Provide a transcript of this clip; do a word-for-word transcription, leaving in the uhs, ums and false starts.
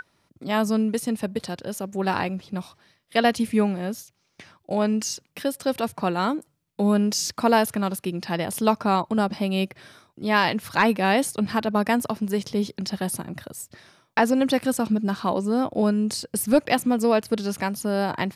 ja, so ein bisschen verbittert ist, obwohl er eigentlich noch relativ jung ist. Und Chris trifft auf Koller und Koller ist genau das Gegenteil. Er ist locker, unabhängig, ja, ein Freigeist und hat aber ganz offensichtlich Interesse an Chris. Also nimmt er Chris auch mit nach Hause und es wirkt erstmal so, als würde das Ganze ein